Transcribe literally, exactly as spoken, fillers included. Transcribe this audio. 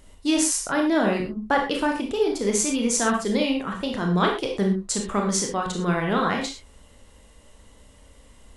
Yes, I know, but if I could get into the city this afternoon, I think I might get them to promise it by tomorrow night.